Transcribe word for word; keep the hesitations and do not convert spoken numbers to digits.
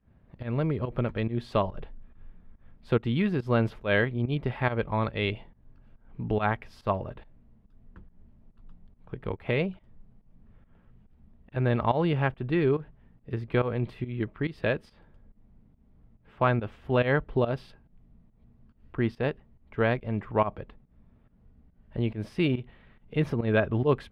And let me open up a new solid. So to use this lens flare, you need to have it on a black solid. Click OK. And then all you have to do is go into your presets, find the Flare Plus preset, drag and drop it. And you can see instantly that looks